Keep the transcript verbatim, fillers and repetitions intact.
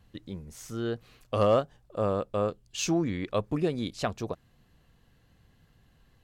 隐私而呃呃疏于而不愿意向主管。